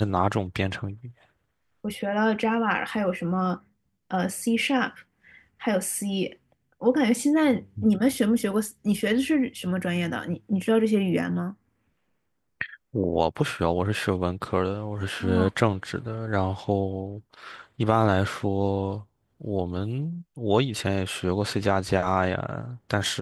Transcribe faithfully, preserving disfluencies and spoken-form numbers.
是哪种编程语言？我学了 Java，还有什么呃 C Sharp，还有 C。我感觉现在你们学没学过？你学的是什么专业的？你你知道这些语言吗？我不学，我是学文科的，我是学哦，政治的。然后一般来说，我们我以前也学过 C 加加呀，但是